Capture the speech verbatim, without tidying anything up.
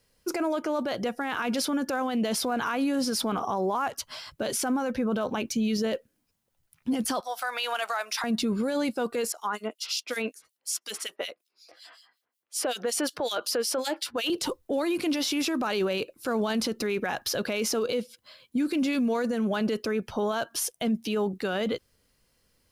It's going to look a little bit different. I just want to throw in this one. I use this one a lot, but some other people don't like to use it. It's helpful for me whenever I'm trying to really focus on strength specific. So this is pull up. So select weight, or you can just use your body weight for one to three reps. Okay. So if you can do more than one to three pull ups and feel good,